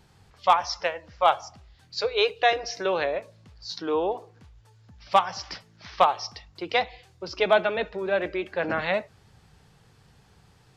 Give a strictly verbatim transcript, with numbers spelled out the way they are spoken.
Fast and fast. सो एक time slow है, slow fast fast. ठीक है, उसके बाद हमें पूरा रिपीट करना है.